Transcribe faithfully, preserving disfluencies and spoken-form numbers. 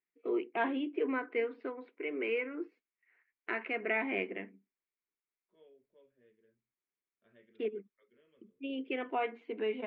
A Rita e o Matheus são os primeiros a quebrar a regra. Qual, qual regra? A regra Que, do programa? Do... sim, que não pode se beijar